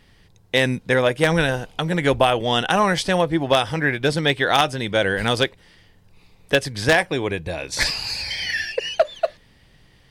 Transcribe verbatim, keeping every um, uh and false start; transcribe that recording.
And they're like, yeah, I'm gonna I'm gonna go buy one. I don't understand why people buy one hundred. It doesn't make your odds any better. And I was like, that's exactly what it does.